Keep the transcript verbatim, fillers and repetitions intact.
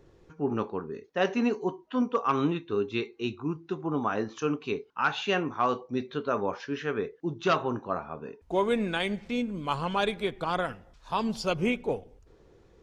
পূর্ণ করবে। তাই তিনি অত্যন্ত আনন্দিত যে এই গুরুত্বপূর্ণ মাইলস্টোনকে आसियान भारत मित्रता वर्ष हिसेबे उद्यापन करा हबे। कोविड नाइनटीन महामारी के कारण हम सभी को